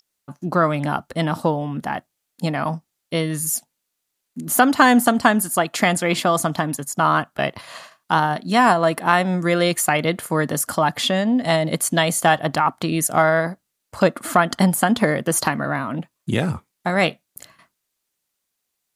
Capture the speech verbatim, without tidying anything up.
growing up in a home that, you know, is sometimes, sometimes it's like transracial, sometimes it's not. But uh, yeah, like I'm really excited for this collection. And it's nice that adoptees are put front and center this time around. Yeah. All right.